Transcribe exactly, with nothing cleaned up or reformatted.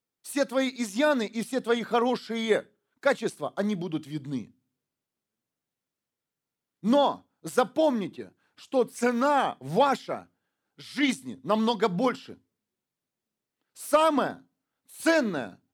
все твои изъяны и все твои хорошие качества, они будут видны. Но запомните, что цена ваша жизни намного больше. Самое ценное